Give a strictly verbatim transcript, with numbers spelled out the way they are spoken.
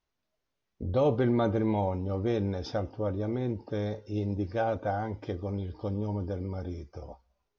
Dopo il matrimonio venne saltuariamente indicata anche con il cognome del marito.